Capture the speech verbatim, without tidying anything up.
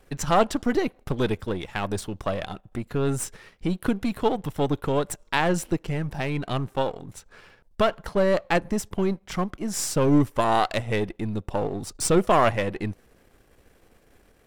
it's hard to predict politically how this will play out, because he could be called before the courts as the campaign unfolds. But Claire, at this point, Trump is so far ahead in the polls, so far ahead, in